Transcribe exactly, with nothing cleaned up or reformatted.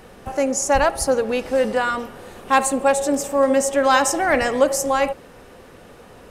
Things set up so that we could um, have some questions for Mister Lassiter, and it looks like